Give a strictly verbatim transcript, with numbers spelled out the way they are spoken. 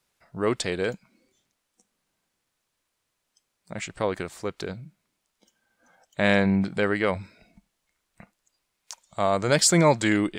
rotate it. Actually, probably could have flipped it. And there we go. Uh, the next thing I'll do